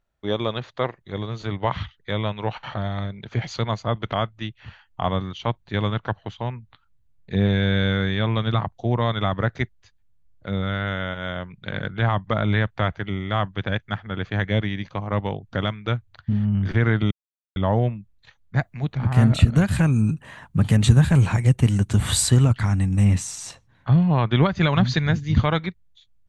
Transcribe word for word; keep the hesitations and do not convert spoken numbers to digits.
ويلا نفطر، يلا ننزل البحر، يلا نروح آه، في حصينة ساعات بتعدي على الشط، يلا نركب حصان، آه، يلا نلعب كورة، نلعب راكت، آه، آه، لعب بقى اللي هي بتاعت اللعب بتاعتنا احنا اللي فيها جري دي، كهرباء والكلام ده، مم. غير العوم. لا ما متعة. كانش دخل ما كانش دخل الحاجات اللي تفصلك عن الناس. اه دلوقتي لو نفس الناس دي خرجت